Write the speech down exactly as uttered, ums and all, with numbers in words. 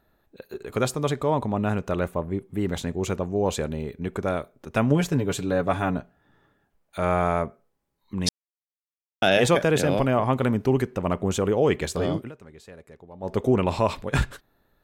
kun tästä on tosi kauan, kun mä oon nähnyt tämän leffan vi- viimeksi niin useita vuosia, niin nyt kun tämä muisti niin silleen vähän ää, niin esoteerisempana ja hankalimmin tulkittavana kuin se oli oikeastaan. Oli yllättävänkin selkeä kuva. Mä aloin kuunnella hahmoja.